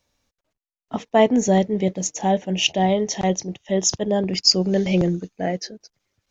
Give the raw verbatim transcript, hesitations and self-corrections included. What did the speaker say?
Auf beiden Seiten wird das Tal von steilen, teils mit Felsbändern durchzogenen Hängen begleitet.